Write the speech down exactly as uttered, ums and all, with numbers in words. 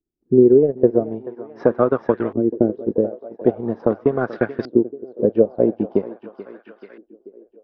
نیروی انتظامی، ستاد خودروهای فرسوده، بهینه‌سازی مصرف سوخت و جاهای دیگه.